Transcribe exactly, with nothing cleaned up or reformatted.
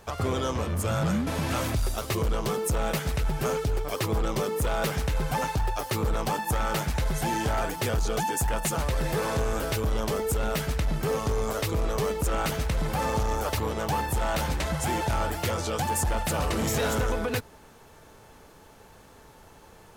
Hakuna Matata, Hakuna Matata, Hakuna Matata, Hakuna Matata. See how the girls just dey scatter. Hakuna Matata, Hakuna Matata, Hakuna Matata. See how the girls just dey scatter.